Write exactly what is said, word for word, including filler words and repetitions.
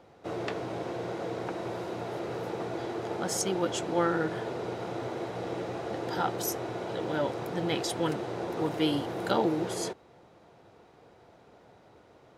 Let's see which word that pops. Well, the next one would be goals.